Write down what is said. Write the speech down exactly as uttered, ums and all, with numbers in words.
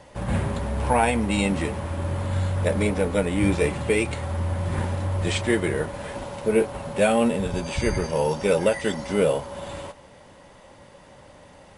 prime the engine. That means I'm going to use a fake distributor, put it down into the distributor hole, get an electric drill,